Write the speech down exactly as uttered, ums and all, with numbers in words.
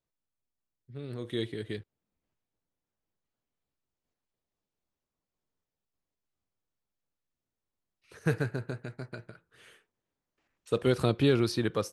Hmm, ok, ok, ok. Ça peut être un piège aussi, les pastilles.